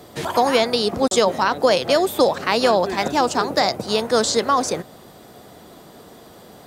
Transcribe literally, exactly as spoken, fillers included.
公园里不只有滑轨、溜索，还有弹跳床等，体验各式冒险。